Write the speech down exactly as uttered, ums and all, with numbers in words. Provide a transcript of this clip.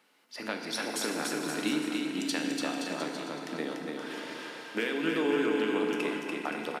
생각이 드시는 목소리들이 있지 않을까 생각이 드네요. 네, 오늘도 여러분들과 함께 많은